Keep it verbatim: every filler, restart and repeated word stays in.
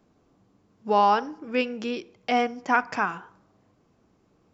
Won Ringgit and Taka